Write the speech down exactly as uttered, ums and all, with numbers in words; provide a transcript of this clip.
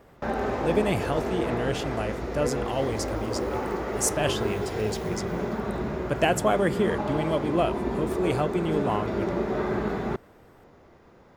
Living a healthy and nourishing life doesn't always come easily, especially in today's crazy world. But that's why we're here, doing what we love, hopefully helping you along with